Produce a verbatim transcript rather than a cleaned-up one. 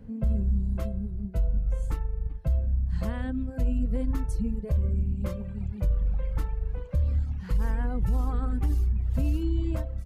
news. I'm leaving today. I wanna be a